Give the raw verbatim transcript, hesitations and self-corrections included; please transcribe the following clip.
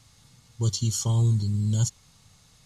But he found nothing.